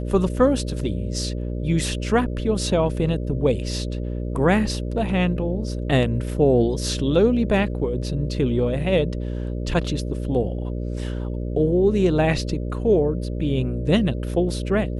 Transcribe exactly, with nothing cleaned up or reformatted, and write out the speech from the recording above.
For the first of these, you strap yourself in at the waist, grasp the handles, and fall slowly backwards until your head touches the floor, all the elastic cords being then at full stretch.